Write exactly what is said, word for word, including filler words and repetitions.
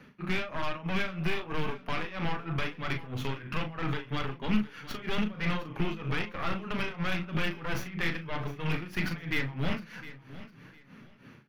ரொம்பவே வந்து ஒரு ஒரு பழைய மாடல் பைக் மாதிரி இருக்கும். ஸோ ரெட்ரோ மாடல் பைக் மாதிரி இருக்கும். ஸோ இது வந்து பாத்தீங்கன்னா ஒரு க்ரூசர் பைக். அது மட்டும் இல்லாம இந்த பைக்கோட சீட் ஹைட்னு பார்க்கும்போது உங்களுக்கு சிக்ஸ் நைன்டி எம்எம்